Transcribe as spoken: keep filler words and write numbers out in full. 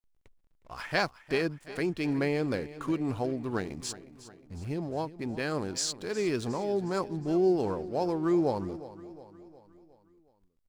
A half-dead, fainting man that couldn't hold the reins, and him walking down as steady as an old mountain bull or a wallaroo on the